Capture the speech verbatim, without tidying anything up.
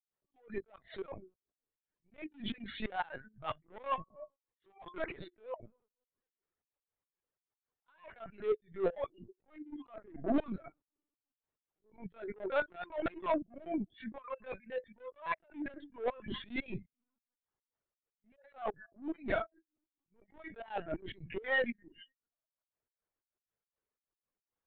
comunicação negligencial da prova são uma questão. A gabinete de ontem foi numa tribuna, não está de qualquer momento algum, se falou de gabinete de ontem, ah, gabinete de ontem, sim. E essa alcunha não foi dada nos inquéritos.